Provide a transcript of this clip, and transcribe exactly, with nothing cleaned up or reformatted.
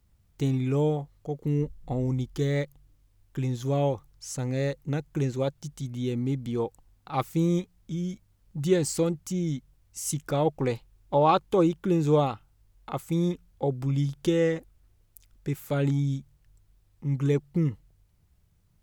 tenlilo koku onike klinzuao sange na klinzua titi die mebio afi i die son ti sika okle oato i klinzua afi obulike pefali ngleku